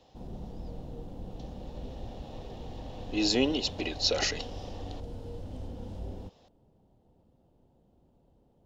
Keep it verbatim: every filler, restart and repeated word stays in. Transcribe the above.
Извинись перед Сашей.